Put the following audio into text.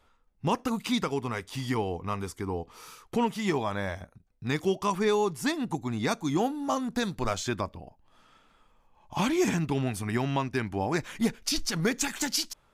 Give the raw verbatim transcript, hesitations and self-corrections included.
全く聞いたことない企業なんですけど、この企業がね、猫カフェを全国に約よんまんてんぽ出してたと。ありえへんと思うんですよね、よんまんてんぽは。いや、いや、ちっちゃい、めちゃくちゃちっちゃい。